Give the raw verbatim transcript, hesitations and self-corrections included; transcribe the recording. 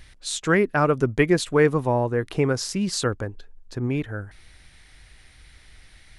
Straight out of the biggest wave of all there came a sea serpent to meet her.